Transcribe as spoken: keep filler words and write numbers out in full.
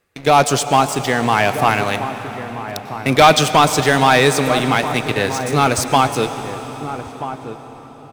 God's response to Jeremiah, finally. And God's response to Jeremiah isn't what you might think it is. It's not a response of